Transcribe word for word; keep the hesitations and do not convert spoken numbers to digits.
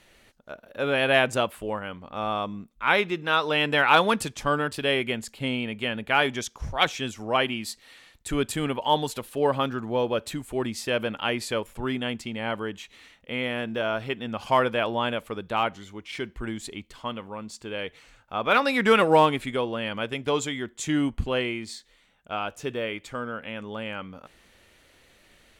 uh, it adds up for him. Um, I did not land there. I went to Turner today against Kane. Again, a guy who just crushes righties to a tune of almost a four hundred W O B A, two forty-seven I S O, three nineteen average, and uh, hitting in the heart of that lineup for the Dodgers, which should produce a ton of runs today. Uh, but I don't think you're doing it wrong if you go Lamb. I think those are your two plays uh, today, Turner and Lamb.